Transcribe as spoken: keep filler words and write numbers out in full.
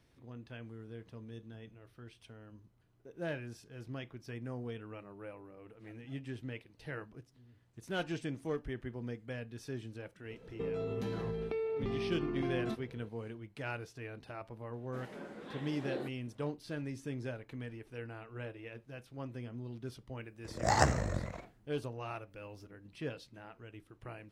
One time we were there till midnight in our first term. That is, as Mike would say, no way to run a railroad. I mean, you're just making terrible. It's, it's not just in Fort Pierre people make bad decisions after eight p.m., you know. I mean, you shouldn't do that if we can avoid it. We got to stay on top of our work. To me, that means don't send these things out of committee if they're not ready. I, that's one thing I'm a little disappointed this year. There's a lot of bills that are just not ready for prime